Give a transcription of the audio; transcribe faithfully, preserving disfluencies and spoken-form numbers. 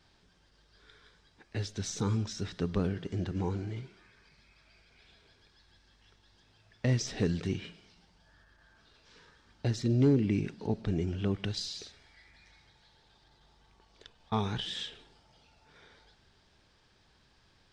as the songs of the bird in the morning, as healthy as a newly opening lotus, are